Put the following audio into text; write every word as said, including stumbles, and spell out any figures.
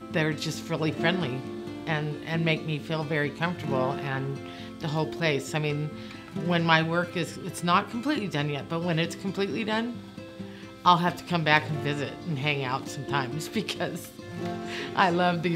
They're just really friendly and, and make me feel very comfortable, and the whole place. I mean, when my work is, it's not completely done yet, but when it's completely done, I'll have to come back and visit and hang out sometimes because I love these